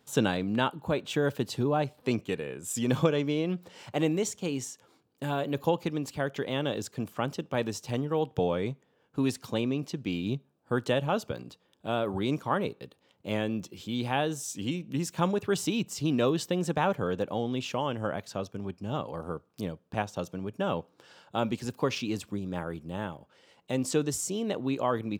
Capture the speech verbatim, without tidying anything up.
and I'm not quite sure if it's who I think it is. You know what I mean? And in this case, uh, Nicole Kidman's character Anna is confronted by this ten-year-old boy who is claiming to be her dead husband, uh, reincarnated. And he has, he he's come with receipts. He knows things about her that only Sean, her ex-husband, would know, or her, you know, past husband would know. Um, because, of course, she is remarried now. And so the scene that we are going to be